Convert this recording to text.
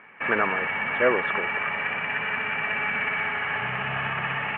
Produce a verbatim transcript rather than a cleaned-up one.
Minimize gyroscope.